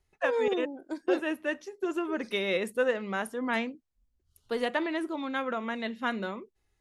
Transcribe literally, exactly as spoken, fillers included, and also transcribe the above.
También, o sea, está chistoso porque esto del Mastermind, pues ya también es como una broma en el fandom,